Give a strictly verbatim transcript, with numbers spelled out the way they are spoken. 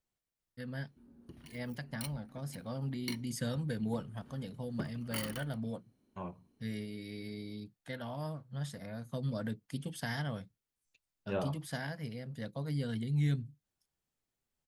Em á, em chắc chắn là có sẽ có đi đi sớm về muộn, hoặc có những hôm mà em về rất là muộn, Ờ, thì cái đó nó sẽ không ở được ký túc xá rồi. Ở ký dạ. túc xá thì em sẽ có cái giờ giới nghiêm,